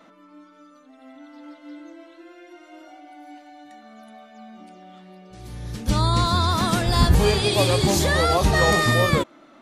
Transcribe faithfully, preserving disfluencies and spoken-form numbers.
我也不把它放出来，我要知道很多人。